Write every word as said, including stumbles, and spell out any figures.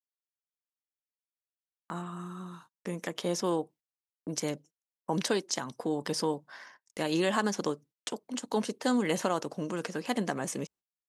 아 그러니까 계속 인제 멈춰 있지 않고 계속 내가 일을 하면서도 쪼끔 쪼끔씩 틈을 내서라도 공부를 계속 해야 된다는 말씀이